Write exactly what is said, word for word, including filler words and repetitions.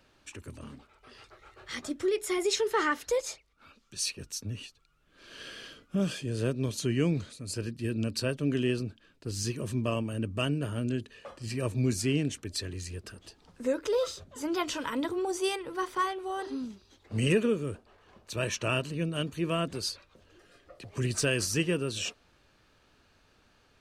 Stücke waren. Hat die Polizei Sie schon verhaftet? Bis jetzt nicht. Ach, ihr seid noch zu jung, sonst hättet ihr in der Zeitung gelesen, dass es sich offenbar um eine Bande handelt, die sich auf Museen spezialisiert hat. Wirklich? Sind denn schon andere Museen überfallen worden? Mehrere. Zwei staatliche und ein privates. Die Polizei ist sicher, dass es...